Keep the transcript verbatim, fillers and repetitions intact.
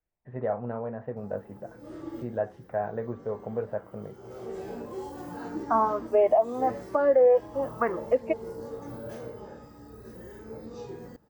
Sería una buena segunda cita, si la chica le gustó conversar conmigo. A ver, a mí me parece, bueno, es que